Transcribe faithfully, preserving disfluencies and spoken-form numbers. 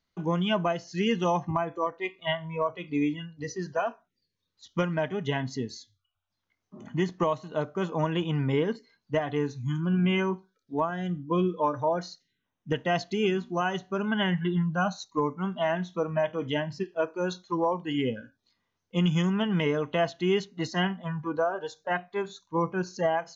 Gonia by series of mitotic and meiotic division. This is the spermatogenesis. This process occurs only in males, that is human male, wine, bull or horse. The testes lies permanently in the scrotum and spermatogenesis occurs throughout the year. In human male, testes descend into the respective scrotal sacs